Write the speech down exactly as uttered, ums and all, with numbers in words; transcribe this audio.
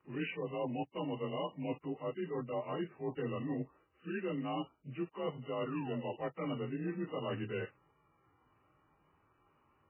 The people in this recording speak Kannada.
ವಿಶ್ವದ ಮೊತ್ತ ಮೊದಲ ಮತ್ತು ಅತಿ ದೊಡ್ಡ ಐಸ್ ಹೋಟೆಲ್ ಅನ್ನು ಸ್ವೀಡನ್ನ ಜುಕಾಸ್ಜಾರಿ ಎಂಬ ಪಟ್ಟಣದಲ್ಲಿ ನಿರ್ಮಿಸಲಾಗಿದೆ.